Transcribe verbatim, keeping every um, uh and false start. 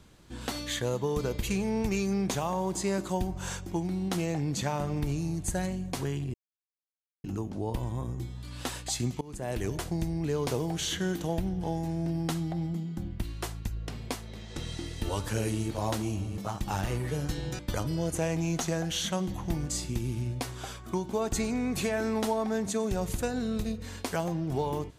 舍不得拼命找借口，不勉强你再为了我，心不再流，流都是痛。我可以抱你把爱人，让我在你肩上哭泣。如果今天我们就要分离，让我